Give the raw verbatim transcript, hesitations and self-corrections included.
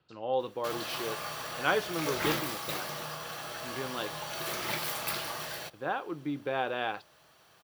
and all the Barbie shit. And I just remember looking at that and being like, that would be badass